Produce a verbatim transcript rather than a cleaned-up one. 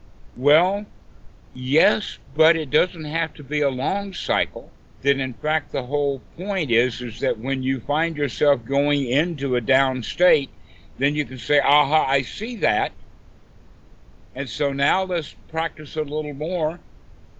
Well, yes, but it doesn't have to be a long cycle. That in fact the whole point is, is that when you find yourself going into a down state, then you can say, aha, I see that. And so now let's practice a little more